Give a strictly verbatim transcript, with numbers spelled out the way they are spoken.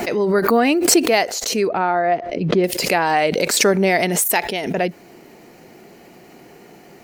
Okay, well, we're going to get to our gift guide extraordinaire in a second, but I